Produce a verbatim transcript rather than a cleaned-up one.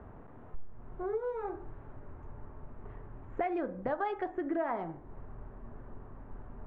салют давай ка сыграем